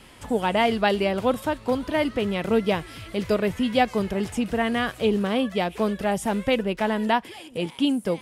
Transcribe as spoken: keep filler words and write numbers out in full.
Jugará el Valdealgorfa contra el Peñarroya, el Torrecilla contra el Chiprana, el Maella contra Samper de Calanda, el Quinto